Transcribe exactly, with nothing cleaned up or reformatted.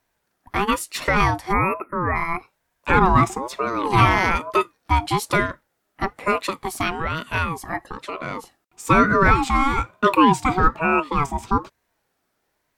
I guess childhood or adolescence, really, yeah, that, that just don't approach it the same way as our culture does. So Elijah agrees to help her. He has this hope